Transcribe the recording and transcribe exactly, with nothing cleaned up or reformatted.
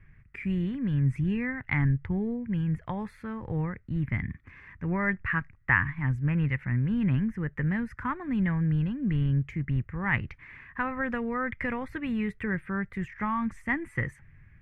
귀 means ear, and 도 means also or even. The word 밝다 has many different meanings, with the most commonly known meaning being to be bright. However, the word could also be used to refer to strong senses.